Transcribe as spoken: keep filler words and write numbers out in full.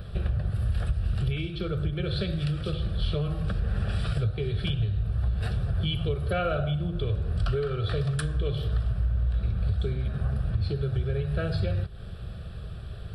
De hecho, los primeros seis minutos son los que definen. Y por cada minuto, luego de los seis minutos que estoy diciendo en primera instancia,